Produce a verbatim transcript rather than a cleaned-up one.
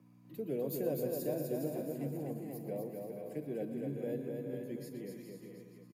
Plutôt de l'ancienne abbatiale demeure à Fribourg-en-Brisgau, près de la nouvelle Ludwigskirche.